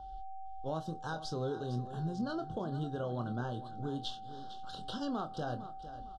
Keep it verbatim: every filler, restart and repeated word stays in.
Well, I think absolutely, and, and there's another point here that I want to make, which like, it came up, Dad,